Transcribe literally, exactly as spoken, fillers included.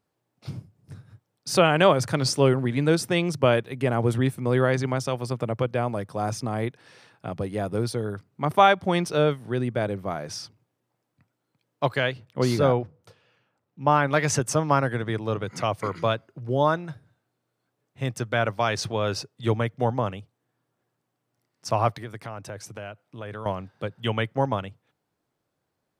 So I know I was kind of slow in reading those things, but again, I was refamiliarizing myself with something I put down like last night. Uh, but yeah, those are my five points of really bad advice. Okay. What do you so got? Mine, like I said, some of mine are going to be a little bit tougher, but one hint of bad advice was you'll make more money. So I'll have to give the context of that later on, but you'll make more money.